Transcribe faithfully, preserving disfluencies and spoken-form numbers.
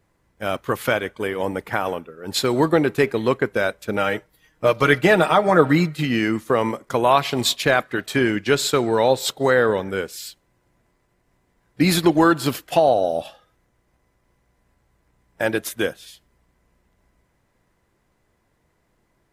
uh, prophetically on the calendar. And so we're going to take a look at that tonight. Uh, but again, I want to read to you from Colossians chapter two, just so we're all square on this. These are the words of Paul, and it's this.